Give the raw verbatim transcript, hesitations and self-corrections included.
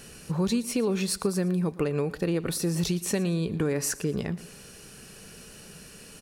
hořící ložisko zemního plynu, který je prostě zřícený do jeskyně.